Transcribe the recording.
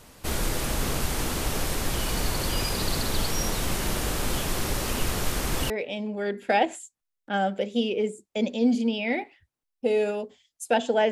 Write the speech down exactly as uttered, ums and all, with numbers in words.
In WordPress, uh, but he is an engineer who specializes